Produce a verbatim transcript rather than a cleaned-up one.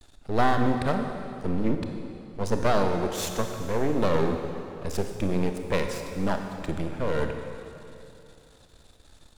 La Muta, the mute, was a bell which struck very low, as if doing its best not to be heard.